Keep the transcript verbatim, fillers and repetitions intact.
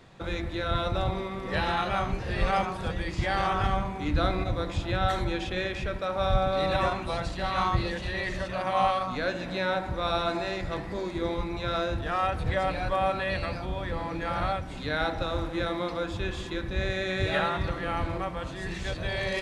विज्ञानम ज्ञानम तेहम सविज्ञानम इदं वक्ष्यामि यशेषतः इदं वक्ष्यामि यशेषतः यज्ञात्वा नेह भूयोऽन्यत् यज्ञात्वा नेह भूयोऽन्यत् ज्ञातव्यमवशिष्यते ज्ञातव्यमवशिष्यते